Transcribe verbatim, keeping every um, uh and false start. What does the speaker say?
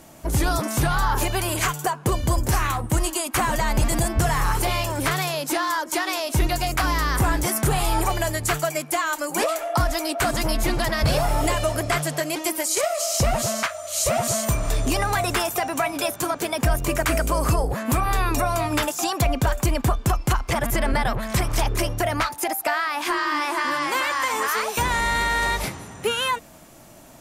춤춰 히비리 핫밥 뿜뿜 파우 분위기 타올라 니들 눈 돌아 땡하니 적잖이 충격일 거야 From the screen 홈런은 쳤고 내 다음을 위 어중이 도중이 중간 아니 날 보고 다쳤던 입대서 슈슈슈 You know what it is I've been running this pull up in a ghost pick up pick up boo-hoo Vroom vroom 니네 심장이 박중에 pop pop pop pedal to the metal click clack click put 'em up to the sky high high